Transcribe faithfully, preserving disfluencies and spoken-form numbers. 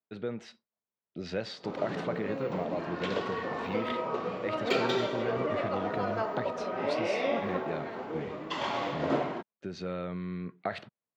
Je bent zes tot acht vlakke ritten, maar laten we zeggen dat er vier echte sprintritten zijn. Ik ga niet kunnen. Acht, precies. Nee, ja, nee. Dus um, acht